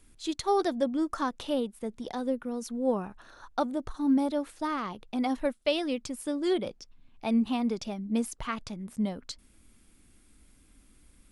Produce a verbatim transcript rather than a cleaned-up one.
She told of the blue cockades that the other girls wore, of the palmetto flag, and of her failure to salute it, and handed him Miss Patten's note.